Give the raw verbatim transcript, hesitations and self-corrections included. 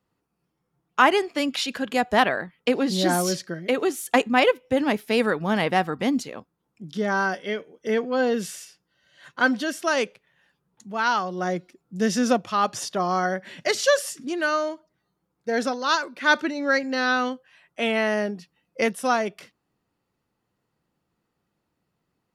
I didn't think she could get better. It was yeah, just, it was great. It was, it might have been my favorite one I've ever been to. Yeah, it, it was, I'm just like, wow, like this is a pop star. It's just, you know, there's a lot happening right now. And it's like,